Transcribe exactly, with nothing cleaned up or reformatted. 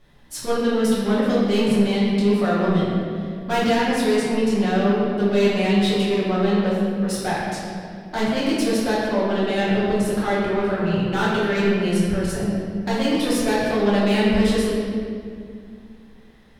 It's one of the most wonderful things a man can do for a woman. My dad has raised me to know the way a man should treat a woman with respect. I think it's respectful when a man opens the car door for me, not degrading me as a person. I think it's respectful when a man pushes